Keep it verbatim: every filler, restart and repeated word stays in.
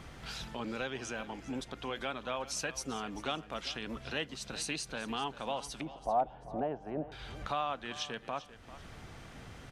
Un revīzijā mums par to ir gana daudz secinājumu, gan par šīm reģistra sistēmām, ka valsts vispār nezina, kādi ir šie pat